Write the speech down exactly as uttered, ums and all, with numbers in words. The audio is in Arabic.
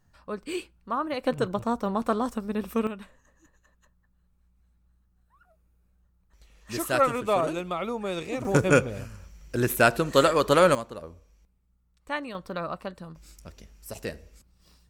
قلت إيه ما عمري أكلت البطاطا ما طلعتها من الفرن. شكرا رضا للمعلومة غير مهمة. لساتهم طلعوا طلعوا ولا ما طلعوا؟ تاني يوم طلعوا أكلتهم. أوكي صحتين.